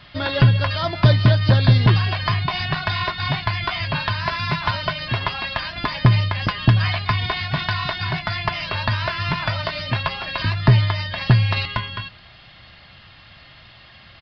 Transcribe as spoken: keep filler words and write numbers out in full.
काम कैसे चली